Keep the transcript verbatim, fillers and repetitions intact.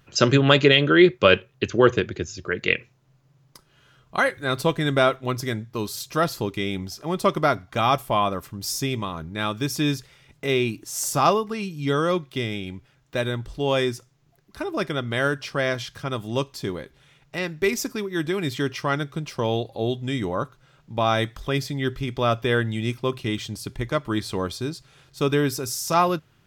some people might get angry, but it's worth it because it's a great game. All right, now talking about, once again, those stressful games, I want to talk about Godfather from CMON. Now, this is a solidly Euro game that employs kind of like an Ameritrash kind of look to it. And basically what you're doing is you're trying to control old New York by placing your people out there in unique locations to pick up resources. So there's a solid